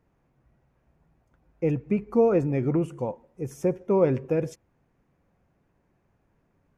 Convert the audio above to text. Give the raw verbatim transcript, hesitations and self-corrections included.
El pico es negruzco, excepto el tercio inferior.